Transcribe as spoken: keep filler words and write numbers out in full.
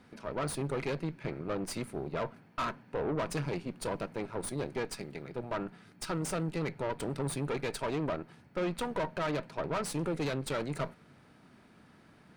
台灣選舉嘅一啲評論似乎有押寶或者係協助特定候選人嘅情形嚟到問親身經歷過總統選舉嘅蔡英文對中國介入台灣選舉嘅印象，以及